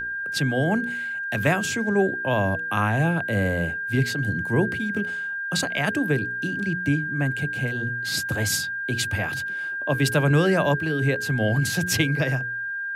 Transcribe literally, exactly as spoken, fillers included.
til morgen, erhvervspsykolog og ejer af virksomheden Grow People, og så er du vel egentlig det, man kan kalde stressekspert. Og hvis der var noget, jeg oplevede her til morgen, så tænker jeg,